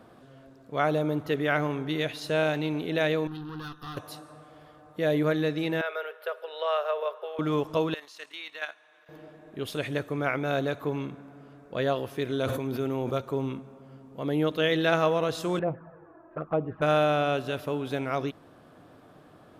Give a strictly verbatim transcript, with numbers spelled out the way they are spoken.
وعلى من تبعهم بإحسان إلى يوم الملاقات. يا أيها الذين آمنوا اتقوا الله وقولوا قولا سديدا يصلح لكم أعمالكم ويغفر لكم ذنوبكم، ومن يطع الله ورسوله فقد فاز فوزا عظيما.